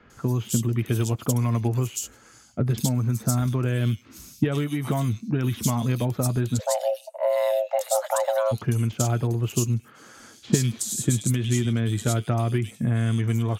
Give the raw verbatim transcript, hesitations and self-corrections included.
us simply because of what's going on above us at this moment in time. But um, yeah, we, we've gone really smartly about our business. Koeman side all of a sudden since since the misery of the Merseyside derby, and um, we've only lost